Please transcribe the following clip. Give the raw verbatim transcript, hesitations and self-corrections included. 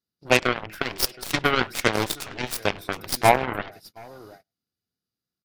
Later increased, Subaru chose to lease them for the smaller Ram.